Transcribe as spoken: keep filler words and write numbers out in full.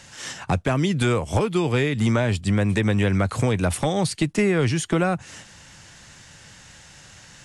a permis de redorer l'image d'Emmanuel Macron et de la France, qui était jusque-là